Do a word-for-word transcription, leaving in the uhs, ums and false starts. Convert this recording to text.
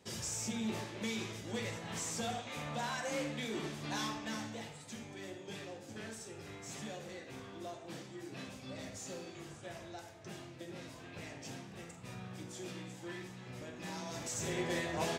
See me with somebody new. I'm not that stupid little person, still in love with you. And so you felt like doing it, and you to be free. But now I'm saving all